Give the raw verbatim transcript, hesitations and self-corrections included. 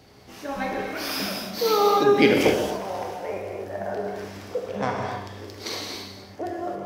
Beautiful. Ah.